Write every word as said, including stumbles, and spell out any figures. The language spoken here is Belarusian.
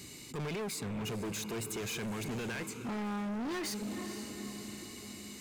Памыліўся, можа быць, штосьці яшчэ можна дадаць? А, не...